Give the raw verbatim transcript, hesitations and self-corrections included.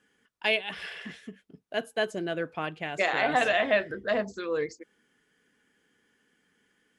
I that's that's another podcast. Yeah, I had I had I have similar experience.